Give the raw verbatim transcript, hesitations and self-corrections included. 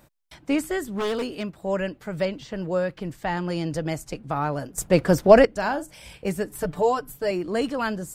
This is really important prevention work in family and domestic violence, because what it does is it supports the legal understanding